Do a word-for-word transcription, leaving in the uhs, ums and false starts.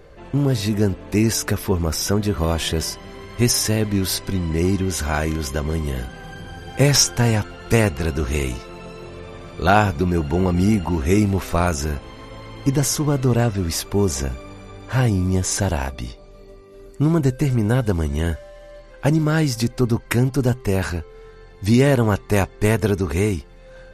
uma gigantesca formação de rochas recebe os primeiros raios da manhã. Esta é a Pedra do Rei, lar do meu bom amigo Rei Mufasa e da sua adorável esposa, Rainha Sarabi. Numa determinada manhã, animais de todo o canto da terra vieram até a Pedra do Rei